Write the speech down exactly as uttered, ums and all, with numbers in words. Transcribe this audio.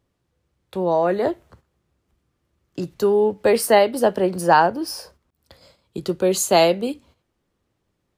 Tu olha e tu percebes aprendizados e tu percebe